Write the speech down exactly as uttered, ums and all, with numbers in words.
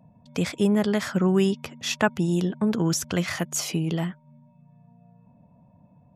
dich innerlich ruhig, stabil und ausgeglichen zu fühlen.